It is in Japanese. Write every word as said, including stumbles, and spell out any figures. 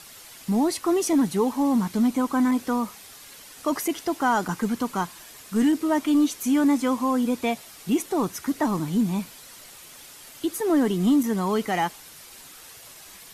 申込者の情報をまとめておかないと、国籍とか学部とかグループ分けに必要な情報を入れてリストを作った方がいいね。いつもより人数が多いから